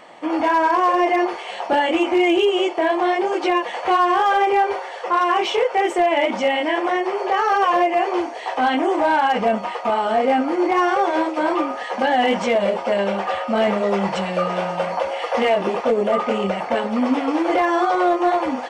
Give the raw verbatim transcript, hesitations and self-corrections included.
परिगृहीत मनुजाकारम् आश्रित सज्जन मन्दारम् अनुवादं पारं रामं भजत मनोज रविकुल तिलकं रामम्